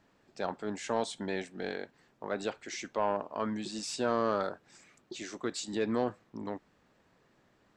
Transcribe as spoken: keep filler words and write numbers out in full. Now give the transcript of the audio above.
c'était un peu une chance, mais, je, mais on va dire que je suis pas un, un musicien euh, qui joue quotidiennement, donc